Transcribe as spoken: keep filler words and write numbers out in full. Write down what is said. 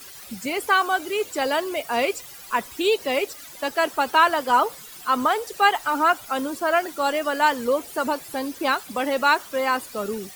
जे सामग्री चलन में अछि आ ठीक अछि तकर पता लगाउ आ मंच पर अहाँक अनुसरण करय वला लोक सभक संख्या बढ़ेबाक प्रयास करू।